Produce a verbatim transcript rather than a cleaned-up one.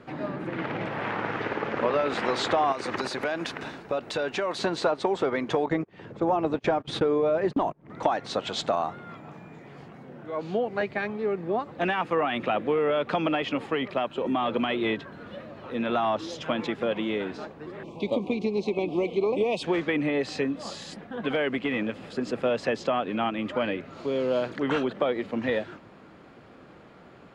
Well, those are the stars of this event, but uh, Gerald Sinstad's also been talking to one of the chaps who uh, is not quite such a star. You are Mortlake Anglia and what? An Alpha Rowing Club. We're a combination of three clubs sort of amalgamated in the last twenty, thirty years. Do you but, compete in this event regularly? Yes, we've been here since the very beginning, since the first head started in nineteen twenty. We're, uh, we've always boated from here.